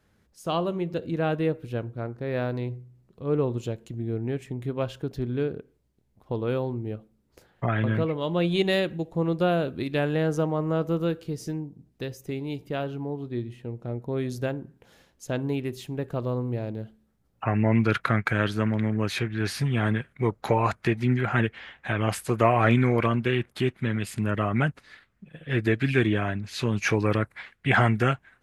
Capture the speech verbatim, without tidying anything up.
Sağlam irade yapacağım kanka. Yani öyle olacak gibi görünüyor. Çünkü başka türlü kolay olmuyor. Aynen. Bakalım ama yine bu konuda ilerleyen zamanlarda da kesin desteğine ihtiyacım oldu diye düşünüyorum kanka. O yüzden seninle iletişimde kalalım yani. Tamamdır kanka, her zaman ulaşabilirsin. Yani bu koah dediğim gibi hani her hastada aynı oranda etki etmemesine rağmen edebilir yani. Sonuç olarak bir anda